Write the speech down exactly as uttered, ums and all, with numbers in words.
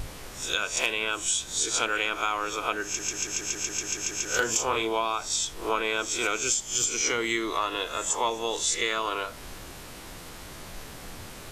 uh, ten amps, six hundred amp hours, one hundred twenty watts, one amps, you know, just, just to show you on a, a twelve volt scale and a